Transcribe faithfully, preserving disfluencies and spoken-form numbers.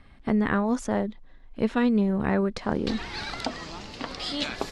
And the owl said, "If I knew, I would tell you." He